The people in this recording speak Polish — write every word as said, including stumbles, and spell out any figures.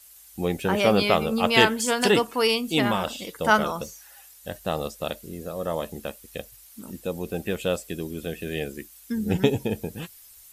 moim przemyślanym A ja nie, planem. nie A miałam ty zielonego stryk, pojęcia i masz jak tą Thanos. Kartę. Jak Thanos, tak. I zaorałaś mi taktykę. No. I to był ten pierwszy raz, kiedy ugryzłem się w język. Mm-hmm.